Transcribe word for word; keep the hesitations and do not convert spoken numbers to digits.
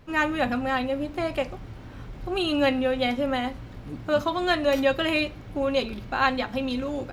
งานกูอยากทำงานเนี่ยพี่เต้แกก็เขามีเงินเยอะแยะใช่ไหมเออเขาก็เงินเดือนเยอะก็เลยให้กูเนี่ยอยู่ที่บ้านอยากให้มีลูก